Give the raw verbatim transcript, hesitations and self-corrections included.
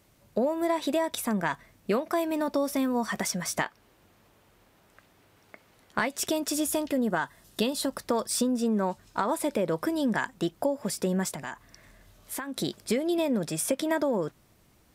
大村秀明さんがよんかいめの当選を果たしました。愛知県知事選挙には現職と新人の合わせてろくにんが立候補していましたが、さんきじゅうにねんの実績などを